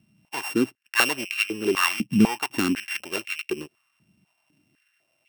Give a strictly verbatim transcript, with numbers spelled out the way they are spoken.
അത് പല വിഭാഗങ്ങളിലായി ലോക ചാമ്പ്യൻഷിപ്പുകൾ നടത്തുന്നു.